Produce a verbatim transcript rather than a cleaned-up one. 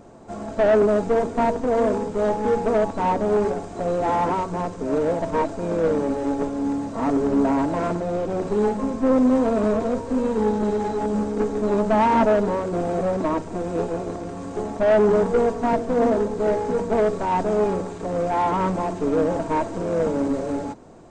তলে দেখা তোল দেখিব তারে কিয়ামতের হাতে আল্লাহ নামের বীজ বুনেছি এবার মনের মাঠে তলে দেখা তোল দেখিব তারে কিয়ামতের হাতে